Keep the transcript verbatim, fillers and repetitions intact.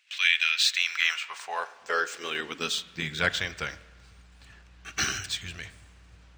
Played uh, Steam games before. Very familiar with this. The exact same thing. Excuse me.